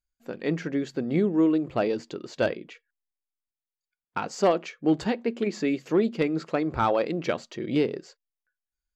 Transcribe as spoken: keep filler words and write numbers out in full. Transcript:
and introduce the new ruling players to the stage. As such, we'll technically see three kings claim power in just two years.